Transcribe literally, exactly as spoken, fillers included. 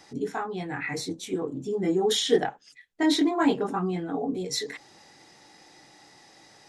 一方面呢还是具有一定的优势的，但是另外一个方面呢，我们也是看